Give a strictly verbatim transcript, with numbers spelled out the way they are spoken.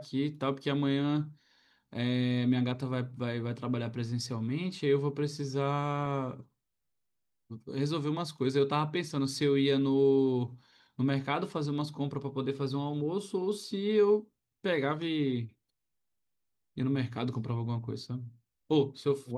aqui e tal, porque amanhã é, minha gata vai, vai, vai trabalhar presencialmente, aí eu vou precisar resolver umas coisas. Eu tava pensando se eu ia no, no mercado fazer umas compras para poder fazer um almoço ou se eu pegava e ia no mercado e comprava alguma coisa, sabe? Ou se eu